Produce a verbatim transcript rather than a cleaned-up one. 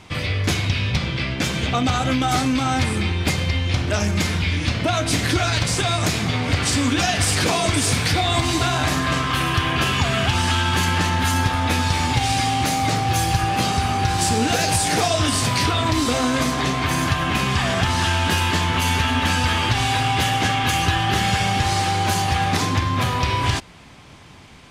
I'm out of my mind. I'm about to crack up, so let's call this a comeback. So let's call this a comeback.